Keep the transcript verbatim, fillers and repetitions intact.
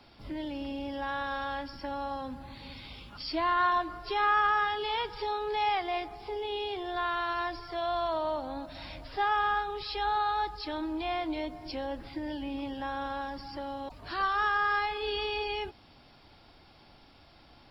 斯里拉松，小家列从来来斯里拉松，上学穷年年就斯里拉松。